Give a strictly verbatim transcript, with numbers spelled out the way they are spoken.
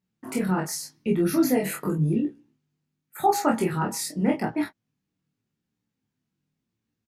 Terrats et de Joseph Conil, François Terrats naît à Perpignan.